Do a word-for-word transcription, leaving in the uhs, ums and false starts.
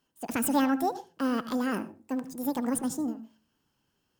se, enfin, se réinventer. Euh, elle a, comme tu disais, comme grosse machine,